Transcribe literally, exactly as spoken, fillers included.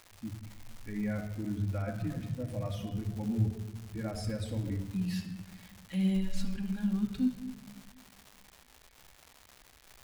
que tenha curiosidade, a gente vai falar sobre como ter acesso ao livro. Isso. É sobre um garoto